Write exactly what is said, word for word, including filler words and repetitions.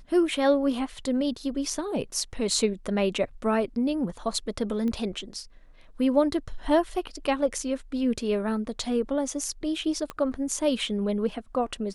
"Who shall we have to meet you besides?" pursued the Major, brightening with hospitable intentions. "We want a perfect galaxy of beauty around the table as a species of compensation when we have got Miss